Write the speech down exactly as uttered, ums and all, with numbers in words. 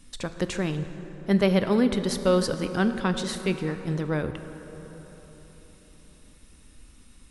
struck the train, and they had only to dispose of the unconscious figure in the road.